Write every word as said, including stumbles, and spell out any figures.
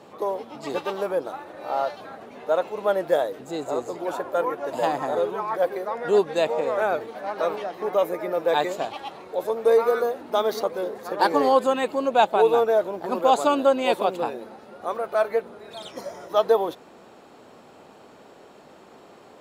তো খেতে নেবে না, আর যারা কুরবানি দেয় তারা তো গোশের টার্গেটে দেয়, তারা রূপ দেখে রূপ দেখে হ্যাঁ তার খুদ আছে কিনা দেখে, পছন্দ হয়ে গেলে দামের সাথে। এখন ওজনে কোনো ব্যাপার না, ওজনে এখন কোনো পছন্দ নিয়ে কথা, আমরা টার্গেট যা দেব